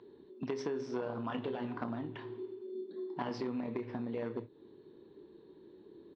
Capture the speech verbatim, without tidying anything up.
This is a multi-line comment, as you may be familiar with